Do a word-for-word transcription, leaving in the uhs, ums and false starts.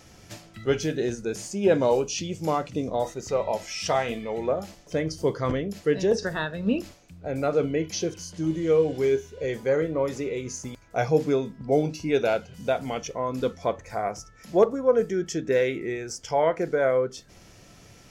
Bridget is the C M O, Chief Marketing Officer of Shinola. Thanks for coming, Bridget. Thanks for having me. Another makeshift studio with a very noisy A C. I hope we we'll, won't hear that that much on the podcast. What we want to do today is talk about